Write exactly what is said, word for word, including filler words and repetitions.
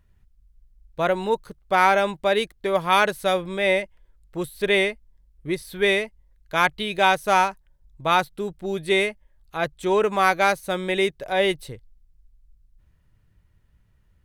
प्रमुख पारम्परिक त्योहारसभमे पुस्स्रे, विशुवे, काटी गासा, बास्तु पुजे आ चोर मागा सम्मिलित अछि।